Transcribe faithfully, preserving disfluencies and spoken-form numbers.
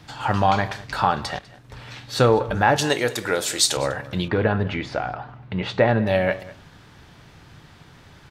harmonic content. So imagine that you're at the grocery store and you go down the juice aisle and you're standing there